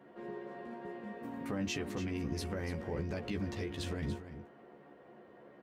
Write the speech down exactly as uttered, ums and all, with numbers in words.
Friendship for me is very important. That give and take is very important.